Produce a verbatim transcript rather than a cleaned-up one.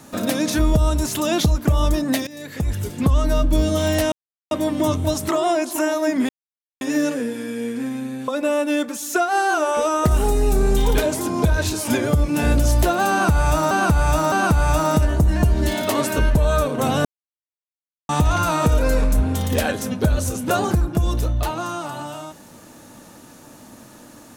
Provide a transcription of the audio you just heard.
Ничего не слышал, кроме них. Их так много было, я бы мог построить целый мир. Ой, на небеса. Без тебя счастливым мне не стать. Но с тобой ура. Я тебя создал, как будто